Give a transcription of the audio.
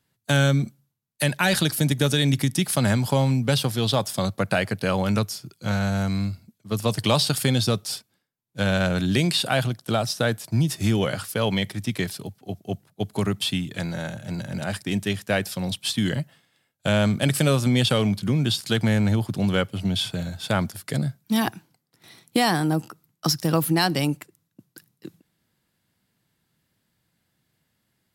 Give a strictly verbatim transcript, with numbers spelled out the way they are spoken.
Um, en eigenlijk vind ik dat er in die kritiek van hem gewoon best wel veel zat van het partijkartel. En dat um, wat, wat ik lastig vind is dat uh, links eigenlijk de laatste tijd niet heel erg veel meer kritiek heeft op, op, op, op corruptie en, uh, en, en eigenlijk de integriteit van ons bestuur. Um, en ik vind dat we meer zouden moeten doen. Dus het leek me een heel goed onderwerp om eens uh, samen te verkennen. Ja. ja, en ook als ik daarover nadenk,